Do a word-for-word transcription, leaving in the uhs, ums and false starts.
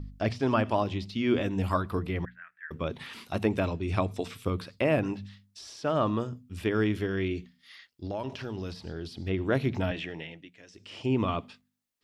I extend my apologies to you and the hardcore gamers out there, but I think that'll be helpful for folks. And some very, very long-term listeners may recognize your name because it came up